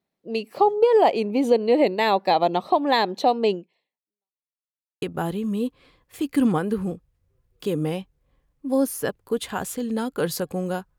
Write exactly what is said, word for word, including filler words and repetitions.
mình không biết là Envision như thế nào cả, và nó không làm cho mình के बारे में फिक्रमंद हूँ कि मैं वो सब कुछ हासिल ना कर सकूँगा।